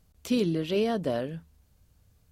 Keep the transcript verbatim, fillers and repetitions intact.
tillreder